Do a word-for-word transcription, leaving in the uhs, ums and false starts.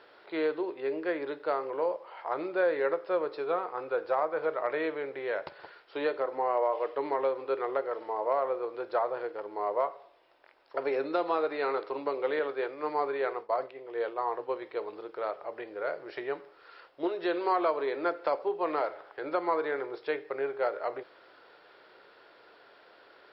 கேது எங்கே இருக்காங்களோ அந்த இடத்த வச்சு தான் அந்த ஜாதகர் அடைய வேண்டிய சுய கர்மாவாகட்டும் அல்லது வந்து நல்ல கர்மாவா அல்லது வந்து ஜாதக கர்மாவா அப்போ எந்த மாதிரியான துன்பங்களை அல்லது என்ன மாதிரியான பாக்கியங்களை எல்லாம் அனுபவிக்க வந்திருக்கிறார் அப்படிங்கிற விஷயம், முன் ஜென்மாவில் அவர் என்ன தப்பு பண்ணார், எந்த மாதிரியான மிஸ்டேக் பண்ணியிருக்கார் அப்படி